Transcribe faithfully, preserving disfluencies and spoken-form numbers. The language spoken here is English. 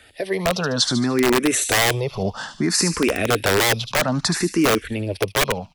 Every mother is familiar with this style nipple. We have simply added the large bottom to fit the opening of the bottle.